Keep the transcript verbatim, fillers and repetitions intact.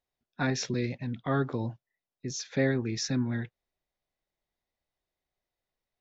Islay and Argyll is fairly similar.